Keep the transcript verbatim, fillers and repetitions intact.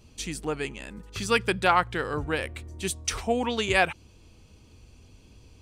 she's living in. She's like the Doctor or Rick, just totally at